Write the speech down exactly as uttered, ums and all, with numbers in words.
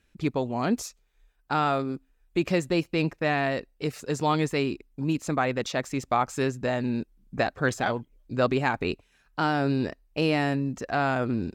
people want, um, because they think that if as long as they meet somebody that checks these boxes, then that person, they'll be happy. Um, and um,